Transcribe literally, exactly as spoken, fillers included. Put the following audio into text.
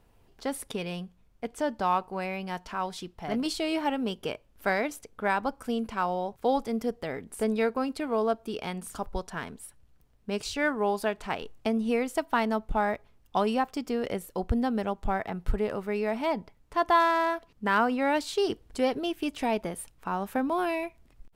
Just kidding. It's a dog wearing a towel sheet pet. Let me show you how to make it. First, grab a clean towel, fold into thirds. Then you're going to roll up the ends a couple times. Make sure rolls are tight. And here's the final part. All you have to do is open the middle part and put it over your head. Ta-da! Now you're a sheep. Do it me if you try this. Follow for more.